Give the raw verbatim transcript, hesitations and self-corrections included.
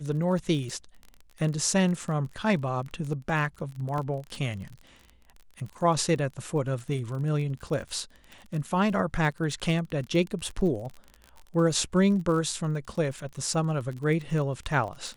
to the northeast and descend from Kaibab to the back of Marble Canyon and cross it at the foot of the Vermilion Cliffs, and find our packers camped at Jacob's Pool, where a spring bursts from the cliff at the summit of a great hill of talus.